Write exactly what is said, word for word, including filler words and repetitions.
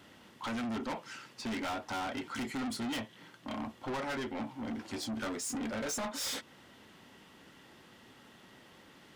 과정들도 저희가 다 이 커리큘럼 속에 어, 포괄하려고 이렇게 준비하고 있습니다. 그래서